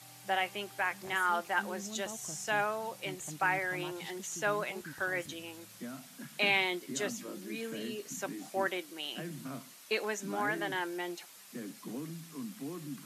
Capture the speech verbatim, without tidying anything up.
that I think back now, that was just so inspiring and so encouraging and just really supported me. It was more than a mentor.